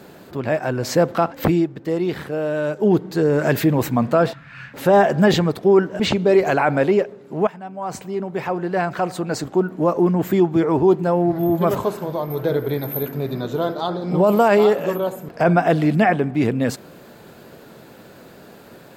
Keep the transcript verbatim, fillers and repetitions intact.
الهيئة السابقة في بتاريخ أوت ألفين وثمانية عشر، فنجم تقول مش بريئة العملية، واحنا مواصلين وبحول الله نخلصوا الناس الكل ونوفيوا بعهودنا. وما يخص موضوع المدرب لنا فريق نادي نجران أعلن إنه والله أما اللي نعلم به الناس